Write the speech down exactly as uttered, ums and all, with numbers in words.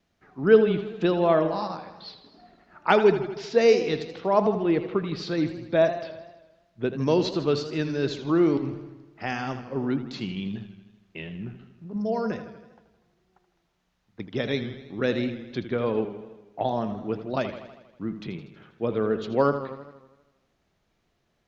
really fill our lives. I would say it's probably a pretty safe bet that most of us in this room have a routine in the morning. The getting ready to go on with life routine. Whether it's work,